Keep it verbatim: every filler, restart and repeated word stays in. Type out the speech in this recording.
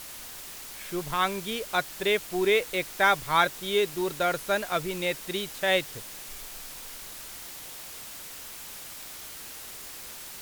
शुभांगी अत्रे पूरे एकटा भारतीय दूरदर्शन अभिनेत्री छथि।